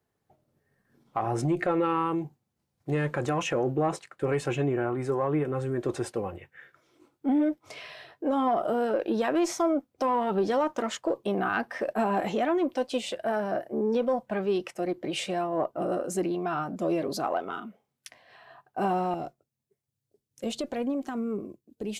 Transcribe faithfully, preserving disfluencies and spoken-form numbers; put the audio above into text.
A vzniká nám nejaká ďalšia oblasť, ktorej sa ženy realizovali a nazvime to cestovanie. Mm-hmm. No, ja by som to videla trošku inak. Hieronym totiž nebol prvý, ktorý prišiel z Ríma do Jeruzalema. Ešte pred ním tam